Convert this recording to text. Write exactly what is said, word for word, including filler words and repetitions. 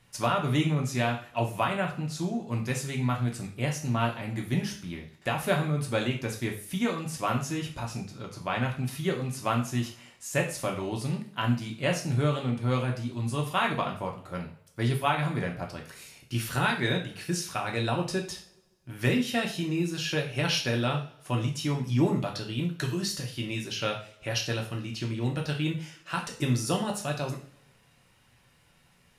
Zwar bewegen wir uns ja auf Weihnachten zu und deswegen machen wir zum ersten Mal ein Gewinnspiel. Dafür haben wir uns überlegt, dass wir vierundzwanzig, passend äh, zu Weihnachten, vierundzwanzig Sets verlosen an die ersten Hörerinnen und Hörer, die unsere Frage beantworten können. Welche Frage haben wir denn, Patrick? Die Frage, die Quizfrage lautet: Welcher chinesische Hersteller von Lithium-Ionen-Batterien, größter chinesischer Hersteller von Lithium-Ionen-Batterien, hat im Sommer zweitausend